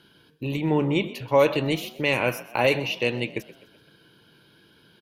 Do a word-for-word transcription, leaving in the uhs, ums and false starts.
Limonit heute nicht mehr als eigenständiges